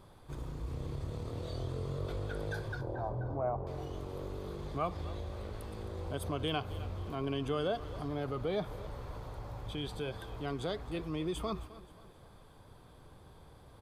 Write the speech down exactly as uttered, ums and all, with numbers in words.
Wow. Well, that's my dinner. I'm going to enjoy that. I'm going to have a beer. Cheers to young Zach getting me this one.